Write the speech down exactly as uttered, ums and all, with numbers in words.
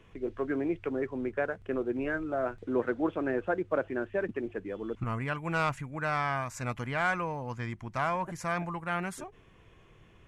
Así que el propio ministro me dijo en mi cara que no tenían la, los recursos necesarios para financiar esta iniciativa. Por lo... ¿No habría alguna figura senatorial o de diputado quizás involucrada en eso?